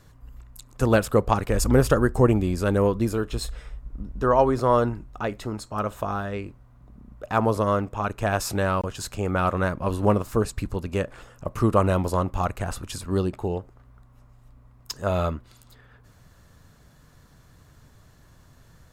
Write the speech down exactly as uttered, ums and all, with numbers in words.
to Let's Grow Podcast. I'm going to start recording these. I know these are just, they're always on iTunes, Spotify, Amazon Podcasts now. It just came out on that. I was one of the first people to get approved on Amazon Podcasts, which is really cool. Um,